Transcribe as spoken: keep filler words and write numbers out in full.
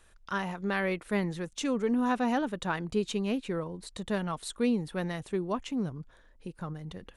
I have married friends with children who have a hell of a time teaching eight-year-olds to turn off screens when they're through watching them, he commented.